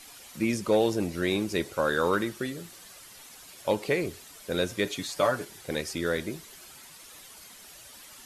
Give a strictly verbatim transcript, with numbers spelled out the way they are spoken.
these goals and dreams a priority for you? Okay, then let's get you started. Can I see your I D?